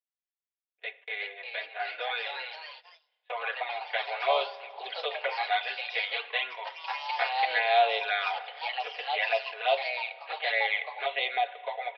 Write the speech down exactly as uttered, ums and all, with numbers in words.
de que pensando en, sobre como que algunos gustos personales que yo tengo, más que nada de la, lo que sería la ciudad, porque, no sé, me tocó como